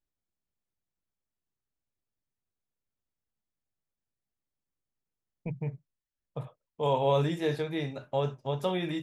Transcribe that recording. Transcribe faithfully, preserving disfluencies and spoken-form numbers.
我我理解兄弟，那我我终于理